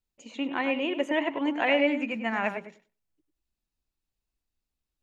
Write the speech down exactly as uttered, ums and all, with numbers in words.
شيرين اي ليل، بس انا بحب اغنيه اي ليل دي جدا على فكره.